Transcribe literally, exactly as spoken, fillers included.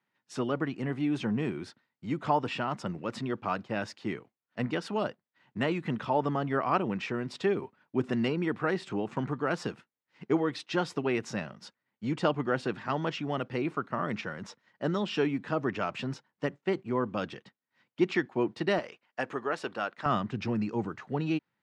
Celebrity interviews or news, you call the shots on what's in your podcast queue. And guess what? Now you can call them on your auto insurance too with the Name Your Price tool from Progressive. It works just the way it sounds. You tell Progressive how much you want to pay for car insurance, and they'll show you coverage options that fit your budget. Get your quote today at progressive dot com to join the over twenty-eight.